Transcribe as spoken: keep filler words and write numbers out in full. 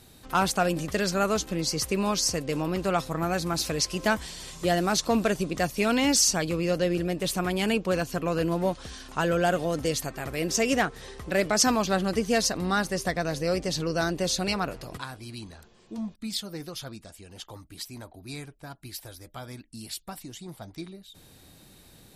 Hasta veintitrés grados, pero insistimos, de momento la jornada es más fresquita y además con precipitaciones. Ha llovido débilmente esta mañana y puede hacerlo de nuevo a lo largo de esta tarde. Enseguida repasamos las noticias más destacadas de hoy. Te saluda antes Sonia Maroto. Adivina. Un piso de dos habitaciones con piscina cubierta, pistas de pádel y espacios infantiles